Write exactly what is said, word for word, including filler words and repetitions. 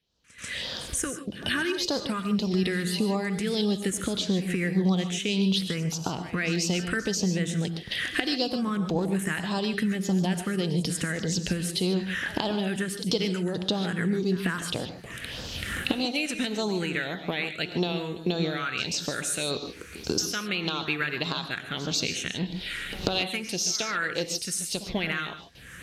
So how do you start talking to leaders who are dealing with this culture of fear, who want to change things up, right? You say purpose and vision. Like, how do you get them on board with that? How do you convince them that's where they need to start, as opposed to, I don't know, just getting the work done or moving faster? I mean, I think it depends on the leader, right? Like, know, know your audience first. So some may not be ready to have that conversation. But I think to start, it's just to point out